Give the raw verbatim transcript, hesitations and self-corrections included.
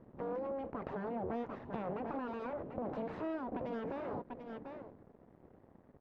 ยังไม่ปวดท้องอยู่แม่แต่ไม่เป็นไรแล้วหนูกินข้าวเป็นยังไงบ้างเป็นยังไงบ้าง